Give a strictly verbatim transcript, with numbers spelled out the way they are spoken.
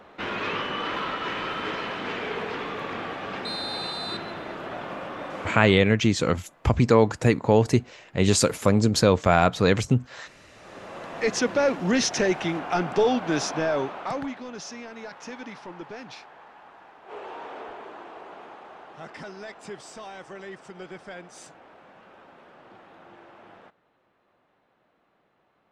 high energy, sort of puppy dog type quality, and he just sort of flings himself at absolutely everything. It's about risk taking and boldness now. Are we going to see any activity from the bench? A collective sigh of relief from the defence.